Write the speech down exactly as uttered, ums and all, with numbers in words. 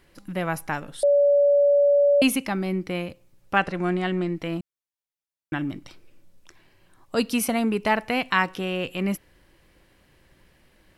devastados. Físicamente, patrimonialmente, emocionalmente. Hoy quisiera invitarte a que en este